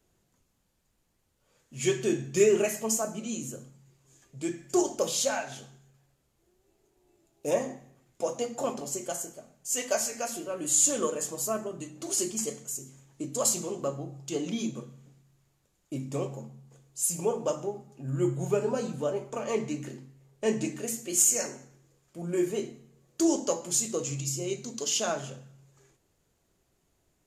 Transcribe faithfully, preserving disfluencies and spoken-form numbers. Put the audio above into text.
Je te déresponsabilise de toute charge hein, portée contre C K C K. C K C K sera le seul responsable de tout ce qui s'est passé. Et toi, Simon Gbagbo, tu es libre. Et donc, Simon Gbagbo, le gouvernement ivoirien prend un décret, un décret spécial pour lever toute poursuite judiciaire et toute charge